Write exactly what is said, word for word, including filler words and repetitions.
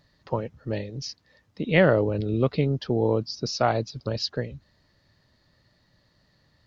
point remains the error when looking towards the sides of my screen.